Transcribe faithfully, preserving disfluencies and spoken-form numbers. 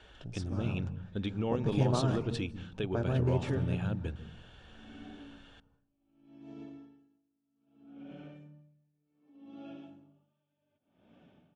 In the main, and ignoring the loss of liberty, they were better off than they had been.